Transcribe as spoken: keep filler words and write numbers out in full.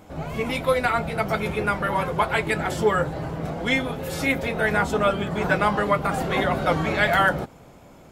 Hindi ko inaangkin ang pagiging number one, but I can assure, we, Sif International will be the number one taxpayer of the B I R.